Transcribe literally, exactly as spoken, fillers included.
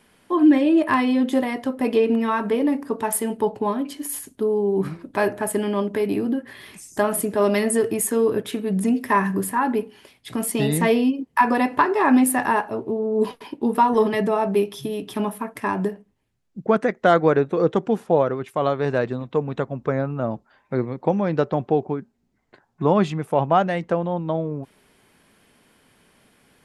Formei, aí eu direto eu peguei minha O A B, né? Que eu passei um pouco antes do. Uhum. pa- Passei no nono período. Então, assim, pelo menos eu- isso eu tive o desencargo, sabe? De consciência. Sim. Aí agora é pagar mas, a- o, o valor, né, da O A B, que, que é uma facada. Quanto é que tá agora? Eu tô, eu tô por fora, vou te falar a verdade, eu não tô muito acompanhando, não. Eu- como eu ainda tô um pouco longe de me formar, né? Então não, não